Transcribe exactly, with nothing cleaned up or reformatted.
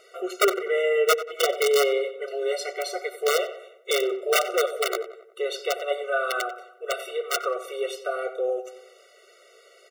justo el primer día que me mudé a esa casa, que fue el cuatro de julio, que es que hacen ahí una, una macro fiesta con